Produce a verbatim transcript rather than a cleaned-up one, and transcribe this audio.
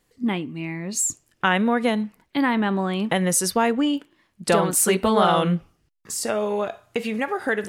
Nightmares. I'm Morgan. And I'm Emily. And this is why we don't, don't sleep alone. alone. So if you've never heard of